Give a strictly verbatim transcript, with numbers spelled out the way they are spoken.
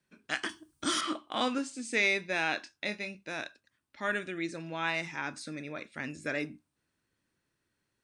All this to say that I think that part of the reason why I have so many white friends is that I